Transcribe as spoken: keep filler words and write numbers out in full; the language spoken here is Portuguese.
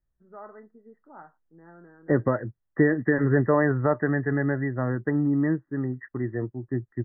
desordem que existe lá. Não, não, não. Epá, temos então exatamente a mesma visão. Eu tenho imensos amigos, por exemplo, que, que